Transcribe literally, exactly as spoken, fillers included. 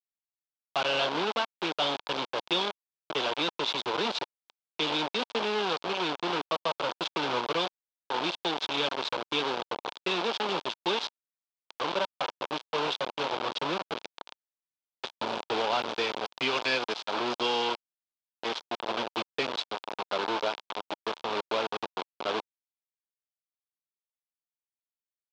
para la nueva evangelización de la diócesis de Orense. El veintiocho de enero de dos mil veintiuno el Papa Francisco le nombró obispo auxiliar de Santiago de Compostela y dos años después nombra arzobispo de Santiago. Monseñor, un tobogán de emociones, de saludos, es un momento intenso, sin lugar a dudas, un momento en el cual una vez